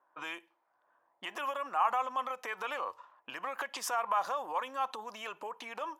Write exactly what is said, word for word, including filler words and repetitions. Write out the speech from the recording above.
எதிர்வரும் நாடாளுமன்ற தேர்தலில் லிபரல் கட்சி சார்பாக ஒரிங்கா தொகுதியில் போட்டியிடும்